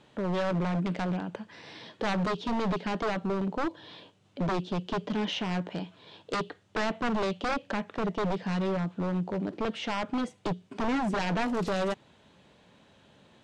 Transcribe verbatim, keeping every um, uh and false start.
हो गया और ब्लड निकल रहा था। तो आप देखिए, मैं दिखाती हूँ आप लोगों को, देखिए कितना शार्प है। एक पेपर लेके कट करके दिखा रही हूँ आप लोगों को, मतलब शार्पनेस इतना ज्यादा हो जाएगा।